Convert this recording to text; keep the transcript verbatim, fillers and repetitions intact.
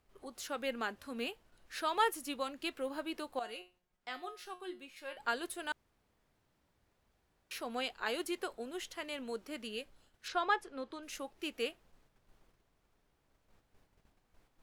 উৎসবের মাধ্যমে সমাজ জীবনকে প্রভাবিত করে এমন সকল বিষয়ের আলোচনা সময় আয়োজিত অনুষ্ঠানের মধ্যে দিয়ে সমাজ নতুন শক্তিতে